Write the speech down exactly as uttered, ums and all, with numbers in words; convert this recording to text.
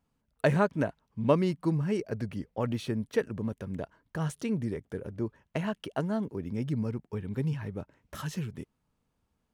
ꯑꯩꯍꯥꯛꯅ ꯃꯃꯤ ꯀꯨꯝꯍꯩ ꯑꯗꯨꯒꯤ ꯑꯣꯗꯤꯁꯟ ꯆꯠꯂꯨꯕ ꯃꯇꯝꯗ ꯀꯥꯁꯇꯤꯡ ꯗꯤꯔꯦꯛꯇꯔ ꯑꯗꯨ ꯑꯩꯍꯥꯛꯀꯤ ꯑꯉꯥꯡ ꯑꯣꯏꯔꯤꯉꯩꯒꯤ ꯃꯔꯨꯞ ꯑꯣꯏꯔꯝꯒꯅꯤ ꯍꯥꯏꯕ ꯊꯥꯖꯔꯨꯗꯦ ꯫